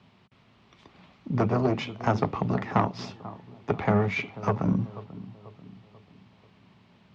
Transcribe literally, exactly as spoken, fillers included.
The village as a public house, the parish oven.